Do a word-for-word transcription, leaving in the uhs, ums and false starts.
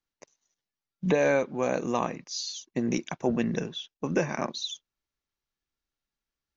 There were lights in the upper windows of the house.